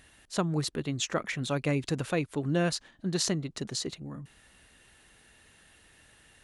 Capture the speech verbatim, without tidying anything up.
Some whispered instructions I gave to the faithful nurse and descended to the sitting room.